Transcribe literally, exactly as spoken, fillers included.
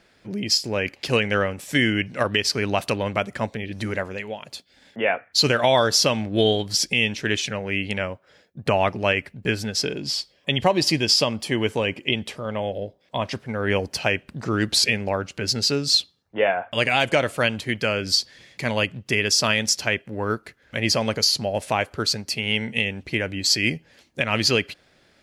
at least like killing their own food, are basically left alone by the company to do whatever they want. Yeah. So there are some wolves in traditionally, you know, dog-like businesses. And you probably see this some too with like internal entrepreneurial type groups in large businesses. Yeah. Like I've got a friend who does kind of like data science type work, and he's on like a small five person team in P W C. And obviously like